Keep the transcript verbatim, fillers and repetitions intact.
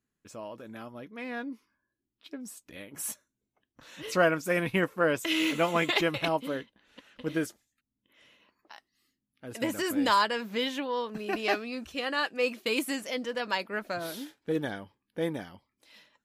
years old, and now I'm like, man, Jim stinks. That's right, I'm saying it here first. I don't like Jim Halpert with this. This is face. Not a visual medium. You cannot make faces into the microphone. They know. They know.